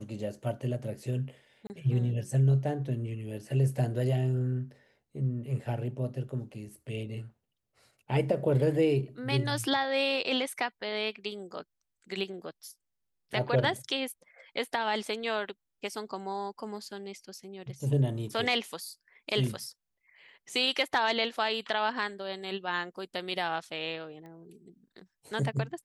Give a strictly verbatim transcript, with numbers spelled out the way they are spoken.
porque ya es parte de la atracción. En Ujú. Universal no tanto, en Universal estando allá en, en, en Harry Potter como que esperen. Ay, ¿te acuerdas de, de, Menos la de El escape de Gringot, Gringotts. ¿Te ¿te acuerdas acuerdas? que es- estaba el señor, que son como, ¿cómo son estos Estos señores? Son enanitos. elfos, Sí. elfos. Sí, que estaba el elfo ahí trabajando en el banco y te miraba feo. Y era un- ¿No te acuerdas?